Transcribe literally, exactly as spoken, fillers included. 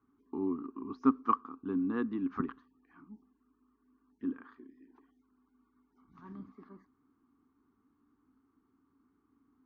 وصفق للنادي الافريقي الى اخره.